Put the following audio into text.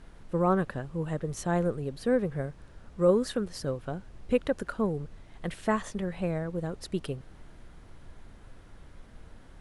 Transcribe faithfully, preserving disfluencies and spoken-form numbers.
Veronica, who had been silently observing her, rose from the sofa, picked up the comb, and fastened her hair without speaking.